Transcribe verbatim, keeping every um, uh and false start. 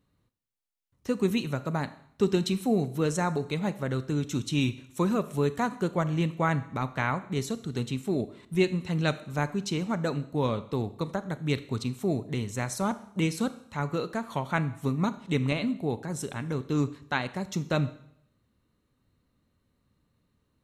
Thưa quý vị và các bạn, Thủ tướng Chính phủ vừa giao Bộ Kế hoạch và Đầu tư chủ trì phối hợp với các cơ quan liên quan báo cáo đề xuất Thủ tướng Chính phủ việc thành lập và quy chế hoạt động của Tổ công tác đặc biệt của Chính phủ để rà soát, đề xuất, tháo gỡ các khó khăn, vướng mắc, điểm nghẽn của các dự án đầu tư tại các trung tâm,